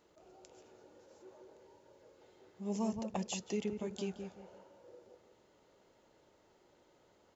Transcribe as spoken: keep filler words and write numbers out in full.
влад а четыре погиб